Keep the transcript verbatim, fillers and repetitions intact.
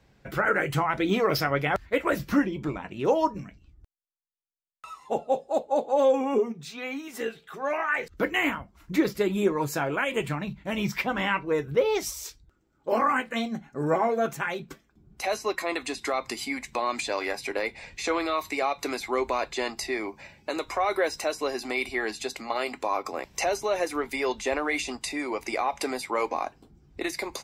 A prototype a year or so ago, it was pretty bloody ordinary. Oh, Jesus Christ! But now, just a year or so later, Johnny, and he's come out with this. All right then, roll the tape. Tesla kind of just dropped a huge bombshell yesterday, showing off the Optimus Robot Gen two, and the progress Tesla has made here is just mind-boggling. Tesla has revealed Generation two of the Optimus Robot. It is complete.